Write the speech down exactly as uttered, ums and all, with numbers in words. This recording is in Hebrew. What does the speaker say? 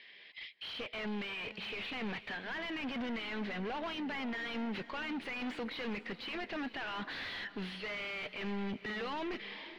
שהם, שיש להם מטרה לנגד עיניהם והם לא רואים בעיניים, וכל האמצעים סוג של מקדשים את המטרה, והם לא